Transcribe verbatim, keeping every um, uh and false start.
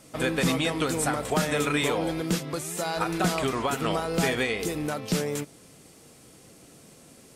Entretenimiento en San Juan del Río. Ataque Urbano T V.